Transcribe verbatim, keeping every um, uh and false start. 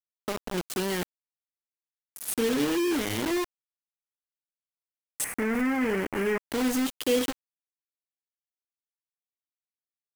Tinha. Sim, é. Sim, pãozinho de queijo.